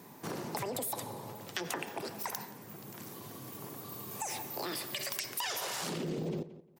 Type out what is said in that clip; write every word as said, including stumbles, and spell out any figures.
for you to sit and talk with me. Yes.